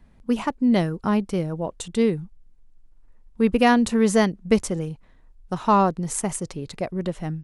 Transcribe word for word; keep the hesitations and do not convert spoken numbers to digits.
We had no idea what to do. We began to resent bitterly the hard necessity to get rid of him.